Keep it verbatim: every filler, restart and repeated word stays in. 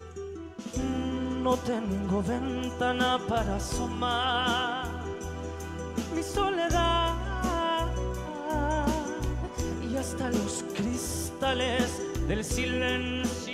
No tengo ventana para asomar mi soledad, y hasta los cristales del silencio